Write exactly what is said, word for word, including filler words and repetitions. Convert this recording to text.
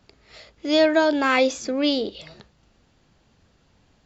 zero nine three